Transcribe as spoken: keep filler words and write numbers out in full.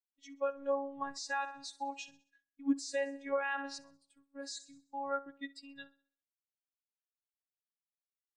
Did you but know my sad misfortune, you would send your Amazons to rescue poor Abricotina.